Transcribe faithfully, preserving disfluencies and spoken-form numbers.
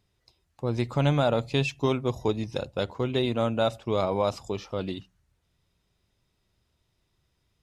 بازیکن مراکش گل به خودی زد و کل ایران رفت رو هوا از خوشحالی.